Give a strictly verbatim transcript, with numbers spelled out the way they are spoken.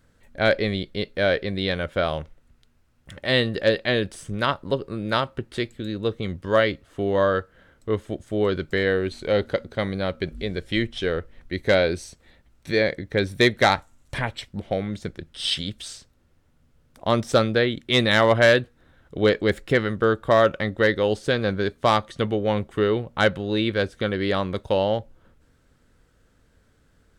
uh, in the uh, in the N F L, and and it's not look not particularly looking bright for for, for the Bears uh, c- coming up in, in the future, because they because they've got Patrick Mahomes and the Chiefs on Sunday in Arrowhead, with with Kevin Burkhardt and Greg Olsen and the Fox number one crew. I believe that's going to be on the call.